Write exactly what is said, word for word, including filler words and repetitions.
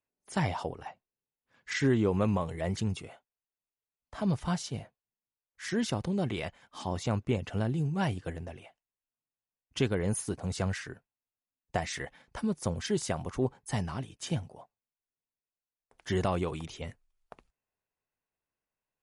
再后来，室友们猛然惊觉，他们发现石晓东的脸好像变成了另外一个人的脸。这个人似曾相识，但是他们总是想不出在哪里见过。直到有一天，